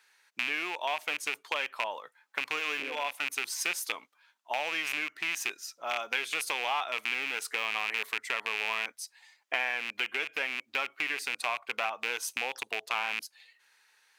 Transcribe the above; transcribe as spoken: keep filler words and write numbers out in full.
New offensive play caller, completely new yeah. offensive system, all these new pieces. Uh, there's just a lot of newness going on here for Trevor Lawrence. And the good thing, Doug Peterson talked about this multiple times,